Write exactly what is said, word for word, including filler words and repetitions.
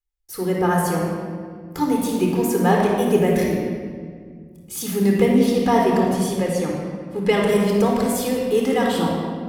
Sous réparation, qu'en est-il des consommables et des batteries? Si vous ne planifiez pas avec anticipation, vous perdrez du temps précieux et de l'argent.